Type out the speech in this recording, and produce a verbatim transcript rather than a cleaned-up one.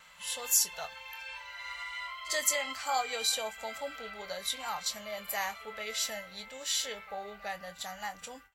说起的。这件靠优秀缝缝补补的军袄陈列在湖北省宜都市博物馆的展览中，